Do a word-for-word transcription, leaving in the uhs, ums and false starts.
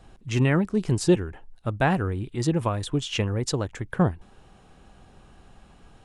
Generically considered, a battery is a device which generates electric current.